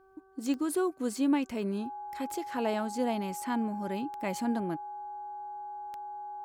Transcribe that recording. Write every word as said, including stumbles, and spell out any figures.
जिगुजौ गुजि मायथाइनि खाथि खालायाव जिरायनाय सान महरै गायसनदोंमोन।